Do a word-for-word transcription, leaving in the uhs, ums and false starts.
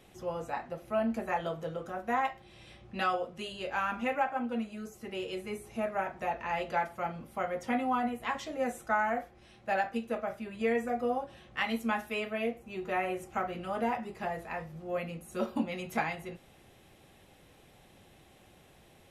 So what was that? The front, because I love the look of that. Now the um, head wrap I'm going to use today is this head wrap that I got from Forever twenty-one. It's actually a scarf that I picked up a few years ago, and it's my favorite. You guys probably know that because I've worn it so many times. In